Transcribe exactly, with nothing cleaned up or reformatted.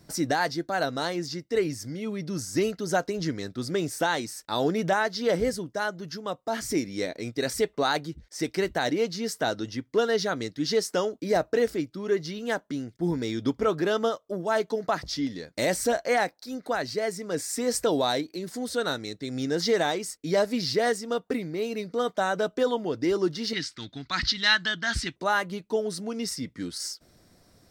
Cidade para mais de três mil e duzentos atendimentos mensais. A unidade é resultado de uma parceria entre a CEPLAG, Secretaria de Estado de Planejamento e Gestão, e a Prefeitura de Inhapim, por meio do programa Uai Compartilha. Essa é a quinquagésima sexta Uai em funcionamento em Minas Gerais e a vigésima primeira implantada pelo modelo de gestão compartilhada da CEPLAG com os municípios.